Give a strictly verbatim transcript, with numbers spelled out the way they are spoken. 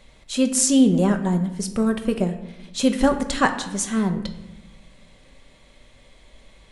She had seen the outline of his broad figure. She had felt the touch of his hand.